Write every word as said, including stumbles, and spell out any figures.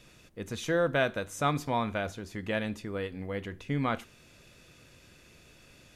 It's a sure bet that some small investors who get in too late and wager too much